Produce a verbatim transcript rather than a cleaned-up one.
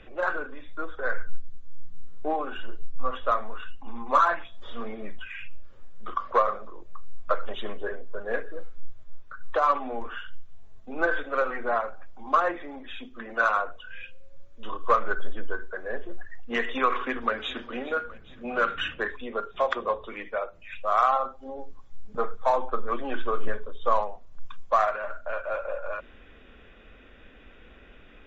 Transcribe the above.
Nada disso deu certo. Hoje nós estamos mais desunidos do que quando atingimos a independência. Estamos, na generalidade, mais indisciplinados do que quando atingimos a independência. E aqui eu refiro-me à indisciplina na perspectiva de falta de autoridade do Estado, da falta de linhas de orientação para a, a, a